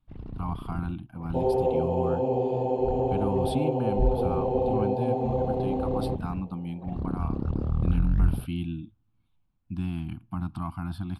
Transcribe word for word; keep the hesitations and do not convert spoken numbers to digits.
trabajar al, al exterior. Pero sí, me, o sea, últimamente como que me estoy capacitando también como para tener un perfil de, para trabajar hacia el